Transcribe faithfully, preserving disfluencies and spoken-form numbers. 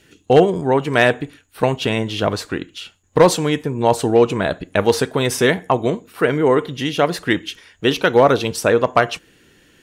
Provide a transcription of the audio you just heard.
ou um roadmap front-end JavaScript. Próximo item do nosso roadmap é você conhecer algum framework de JavaScript. Veja que agora a gente saiu da parte